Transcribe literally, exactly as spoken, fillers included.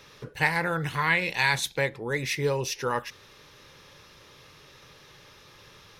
The pattern high aspect ratio structure